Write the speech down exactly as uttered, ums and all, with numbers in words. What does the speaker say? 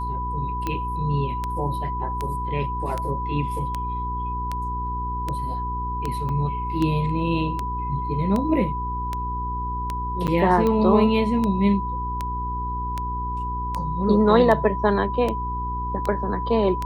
como es que mi esposa está por tres, cuatro tipos. O sea, eso no tiene, no tiene nombre. ¿Qué hace uno en ese momento? ¿Cómo lo y no, y la persona que, la persona que él